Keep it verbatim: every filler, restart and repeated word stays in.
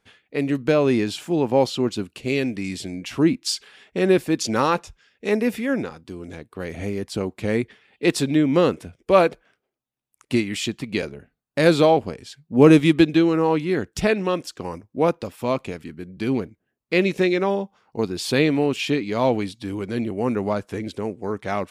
and your belly is full of all sorts of candies and treats. And if it's not, and if you're not doing that great, hey, it's okay. It's a new month, but get your shit together. As always, what have you been doing all year? Ten months gone. What the fuck have you been doing? Anything at all? Or the same old shit you always do, and then you wonder why things don't work out